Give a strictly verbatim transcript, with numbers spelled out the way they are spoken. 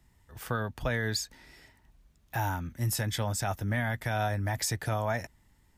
for players um, in Central and South America and Mexico. I